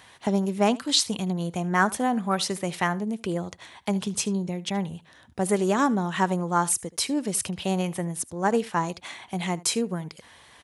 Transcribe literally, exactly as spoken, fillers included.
Having vanquished the enemy, they mounted on horses they found in the field and continued their journey. Basiliamo, having lost but two of his companions in this bloody fight and had two wounded.